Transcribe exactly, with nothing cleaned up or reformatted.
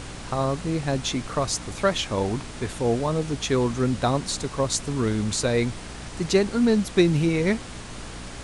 Hardly had she crossed the threshold before one of the children danced across the room saying, "The gentleman's been here."